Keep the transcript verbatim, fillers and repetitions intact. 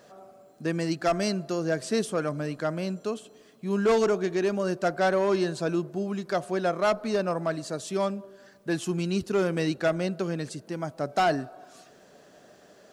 de medicamentos, de acceso a los medicamentos, y un logro que queremos destacar hoy en salud pública fue la rápida normalización del suministro de medicamentos en el sistema estatal.